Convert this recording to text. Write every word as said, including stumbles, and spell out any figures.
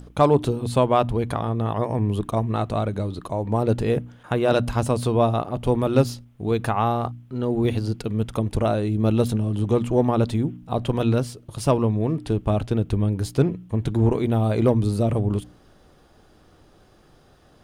ካልኦት ሰባት ወይ ከዓ ናዕኦም ዝቃወሙ ናቶ አረጋው ዝቃወሙ ማለት እየ ሓያለ ተሓሳስባ አቶ መለስ ወይ ከዓ ነዊሕ ዝጥምት ከም ትራይ ይመለስ ነው ዝገልጽዎ ማለት እዩ አቶ መለስ ክሳብሎም እውን ቲ ፓርቲን ቲ መንግስትን ክንትግብሩ ኢና ኢሎም ዝዛረቡሉ